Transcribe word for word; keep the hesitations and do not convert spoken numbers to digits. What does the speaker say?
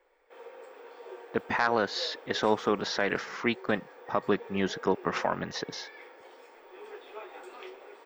The Palace is also the site of frequent public musical performances.